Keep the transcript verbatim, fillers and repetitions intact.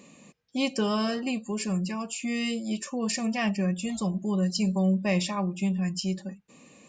伊德利卜省郊区一处圣战者军总部的进攻被沙武军团击退。